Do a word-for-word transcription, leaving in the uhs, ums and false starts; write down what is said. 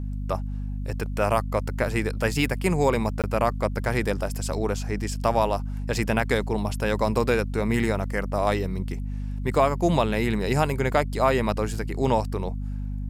että tätä rakkautta, tai siitäkin huolimatta, että rakkautta käsiteltäisiin tässä uudessa hitissä tavalla ja siitä näkökulmasta, joka on toteutettu jo miljoona kertaa aiemminkin, mikä on aika kummallinen ilmiö. Ihan niin kuin ne kaikki aiemmat olisi jotakin unohtunut,